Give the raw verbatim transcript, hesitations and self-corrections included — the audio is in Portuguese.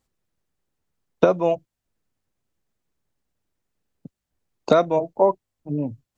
Tá bom, tá bom. Qual... Hum.